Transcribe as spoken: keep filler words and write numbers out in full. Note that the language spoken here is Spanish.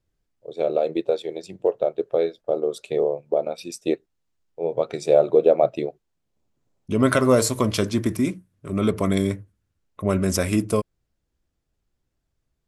O sea, la invitación es importante pues, para los que van a asistir, como para que sea algo llamativo. Yo me encargo de eso con ChatGPT. Uno le pone como el mensajito